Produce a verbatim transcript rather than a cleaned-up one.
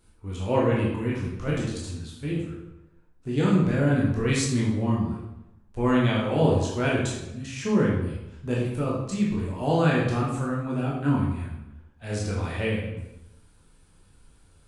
who was already greatly prejudiced in his favor, the young baron embraced me warmly, pouring out all his gratitude and assuring me that he felt deeply all I had done for him without knowing him, as did I.